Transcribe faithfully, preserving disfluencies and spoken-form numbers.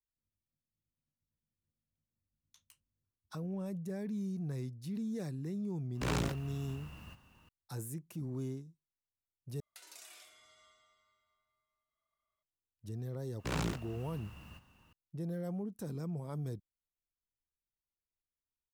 Àwọn adarí Nàìjíríà lẹ́yìn òmìnira ní Azikiwe, Jẹ́nẹ́rà Yakubu Gowon, Jẹ́nẹ́rà Murtala Mohammed,